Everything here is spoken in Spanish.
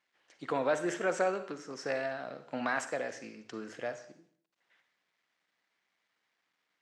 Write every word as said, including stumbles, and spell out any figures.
Y como vas disfrazado, pues, o sea, con máscaras y tu disfraz.